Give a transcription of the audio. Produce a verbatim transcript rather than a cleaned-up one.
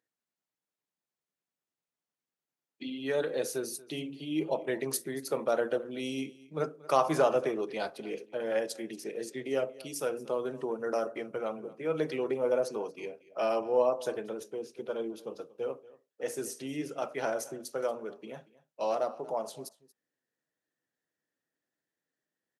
यार एसएसडी की operating speeds comparatively मतलब काफी ज्यादा तेज होती हैं एक्चुअली एचडीडी से। एचडीडी आपकी seven thousand two hundred RPM पे काम करती है और लाइक लोडिंग वगैरह स्लो होती है। अ, वो आप सेकेंडरी स्पेस की तरह यूज कर सकते हो। एसएसडीज आपकी हायर स्पीड्स पे काम करती हैं और आपको कांस्टेंट